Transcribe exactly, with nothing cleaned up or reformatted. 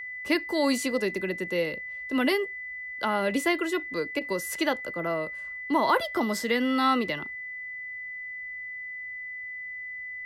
結構美味しいこと言ってくれてて、でもレン、あ、リサイクルショップ結構好きだったから、まあありかもしれんな、みたいな。